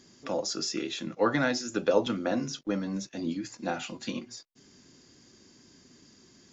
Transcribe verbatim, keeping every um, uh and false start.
Football Association organizes the Belgium men's, women's and youth national teams.